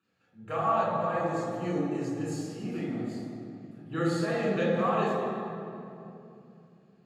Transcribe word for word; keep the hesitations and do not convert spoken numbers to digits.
God, by this view, is deceiving us. You're saying that God is